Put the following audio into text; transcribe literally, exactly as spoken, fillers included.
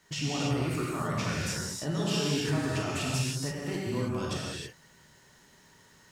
You want to pay for car insurance, and they'll show you coverage options that fit your budget.